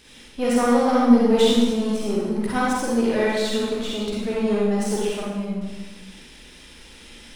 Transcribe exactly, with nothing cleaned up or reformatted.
He has all along been wishing to meet you, and constantly urged Rukachin to bring you a message from him.